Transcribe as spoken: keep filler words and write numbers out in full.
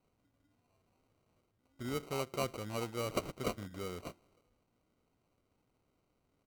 Приехала Катя, она рыгает, как ты рыгаешь.